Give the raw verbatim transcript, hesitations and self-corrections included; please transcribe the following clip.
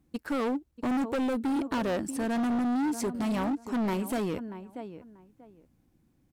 बेखौ अनुपल्लवी आरो चरणमनि जोबनायाव खननाय जायो।